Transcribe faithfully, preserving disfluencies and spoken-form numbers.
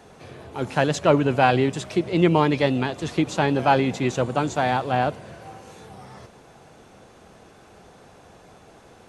Okay, let's go with the value. Just keep in your mind again, Matt, just keep saying the value to yourself, but don't say it out loud.